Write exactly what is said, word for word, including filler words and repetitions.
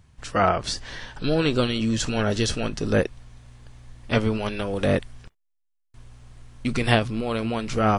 drives. I'm only going to use one. I just want to let everyone know that you can have more than one drive